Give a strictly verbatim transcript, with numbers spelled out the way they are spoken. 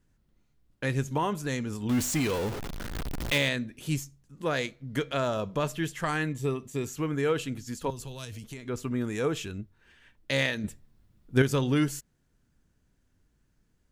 and his mom's name is Lucille, and he's like, uh, Buster's trying to, to swim in the ocean because he's told his whole life he can't go swimming in the ocean, and there's a loose